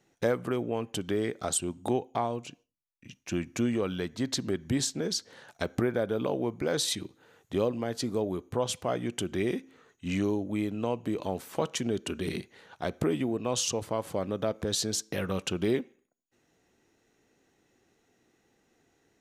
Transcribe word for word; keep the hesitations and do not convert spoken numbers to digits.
everyone today as we go out to do your legitimate business. I pray that the Lord will bless you. The Almighty God will prosper you today. You will not be unfortunate today. I pray you will not suffer for another person's error today.